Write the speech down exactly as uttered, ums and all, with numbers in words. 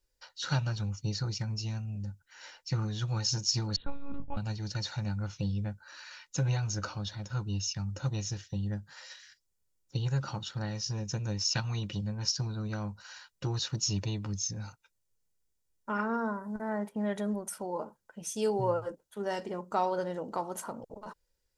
串那种肥瘦相间的。就如果是只有瘦肉的话，那就再串两个肥的，这个样子烤出来特别香，特别是肥的，肥的烤出来是真的香味比那个瘦肉要多出几倍不止。啊，那听着真不错。可惜我嗯。住在比较高的那种高层了。